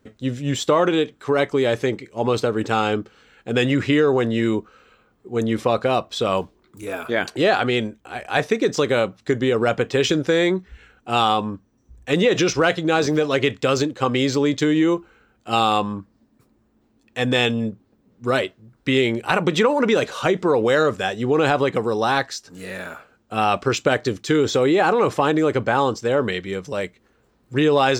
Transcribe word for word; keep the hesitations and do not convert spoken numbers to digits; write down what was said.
You've you started it correctly, I think, almost every time, and then you hear when you when you fuck up. So yeah, yeah, yeah. I mean, I, I think it's like a could be a repetition thing, um, and yeah, just recognizing that like it doesn't come easily to you, um, and then right being I don't, but you don't want to be like hyper aware of that. You want to have like a relaxed yeah uh, perspective too. So yeah, I don't know, finding like a balance there maybe of like realizing